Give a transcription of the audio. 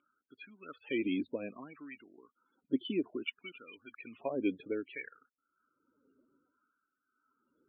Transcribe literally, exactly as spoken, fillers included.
The two left Hades by an ivory door, the key of which Pluto had confided to their care.